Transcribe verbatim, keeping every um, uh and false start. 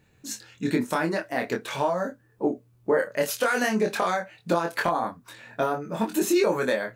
You can find them at guitar, oh, where? At starland guitar dot com. Um, hope to see you over there.